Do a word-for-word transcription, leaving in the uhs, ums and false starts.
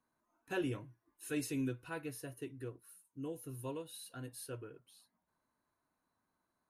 Pelion, facing the Pagasetic Gulf, north of Volos and its suburbs.